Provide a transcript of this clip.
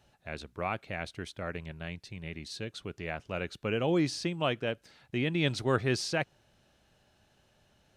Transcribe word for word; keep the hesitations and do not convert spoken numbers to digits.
as a broadcaster starting in nineteen eighty-six with the Athletics, but it always seemed like that the Indians were his second.